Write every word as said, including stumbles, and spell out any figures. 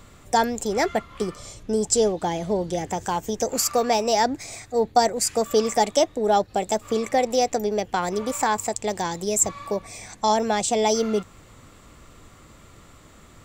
कम थी ना पट्टी, नीचे हो गया हो गया था काफ़ी, तो उसको मैंने अब ऊपर उसको फिल करके पूरा ऊपर तक फिल कर दिया। तो अभी मैं पानी भी साथ साथ लगा दिया सबको। और माशाल्लाह ये